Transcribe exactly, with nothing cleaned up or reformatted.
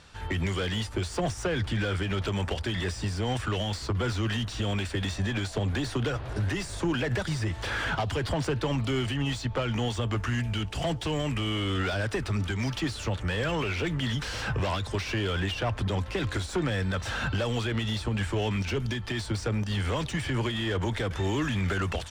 Une nouvelle liste sans celle qu'il avait notamment portée il y a six ans. Florence Basoli qui a en effet décidé de s'en désolidariser. Après trente-sept ans de vie municipale, dans un peu plus de trente ans de, à la tête de Moutier-sous-Chantemerle, Jacques Billy va raccrocher l'écharpe dans quelques semaines. La onzième édition du forum Job d'été ce samedi vingt-huit février à Bocapole. Une belle opportunité